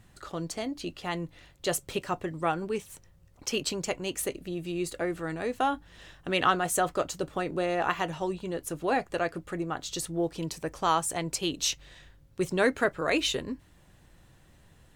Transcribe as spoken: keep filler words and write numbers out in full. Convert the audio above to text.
content. You can just pick up and run with teaching techniques that you've used over and over. I mean, I myself got to the point where I had whole units of work that I could pretty much just walk into the class and teach with no preparation.